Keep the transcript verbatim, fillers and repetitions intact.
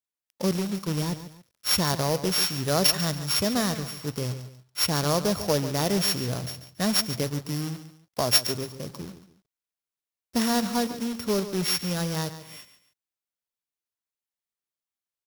علی میگوید شراب شیراز همیشه معروف بوده، شراب خلر شیراز. نشنیده بودی؟ باز دروغ بگو. به هر حال این طور پیش می آید